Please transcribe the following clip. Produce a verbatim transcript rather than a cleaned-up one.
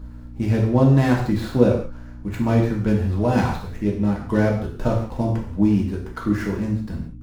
He had one nasty slip, which might have been his last if he had not grabbed a tough clump of weeds at the crucial instant.